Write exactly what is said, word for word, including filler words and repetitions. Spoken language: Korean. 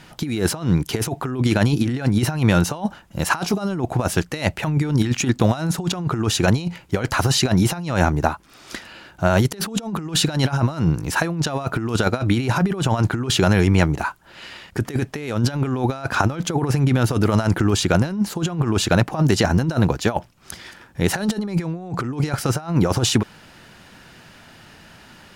기 위해선 계속 근로기간이 일 년 이상이면서 사 주간을 놓고 봤을 때 평균 일주일 동안 소정 근로시간이 열다섯 시간 이상이어야 합니다. 아, 이때 소정 근로시간이라 함은 사용자와 근로자가 미리 합의로 정한 근로시간을 의미합니다. 그때그때 연장 근로가 간헐적으로 생기면서 늘어난 근로시간은 소정 근로시간에 포함되지 않는다는 거죠. 사연자님의 경우 근로계약서상 여섯 시